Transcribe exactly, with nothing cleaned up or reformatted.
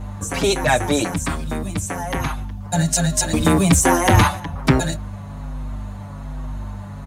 Repeat that beat. You inside out. Turn it, turn it, turn it. You inside out.